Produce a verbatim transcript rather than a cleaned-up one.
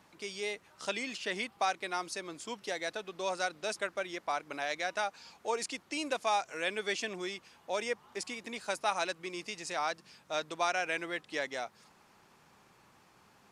कि ये खलील शहीद पार्क के नाम से मंसूब किया गया था, तो दो हज़ार दस पर ये पार्क बनाया गया था और इसकी तीन दफ़ा रेनोवेशन हुई और ये इसकी इतनी खस्ता हालत भी नहीं थी जिसे आज दोबारा रेनोवेट किया गया।